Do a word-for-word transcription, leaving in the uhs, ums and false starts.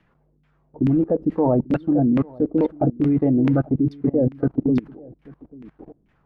Komunikatzeko gaitasuna neurtzeko hartu diren hainbat irizpide aztertuko ditugu.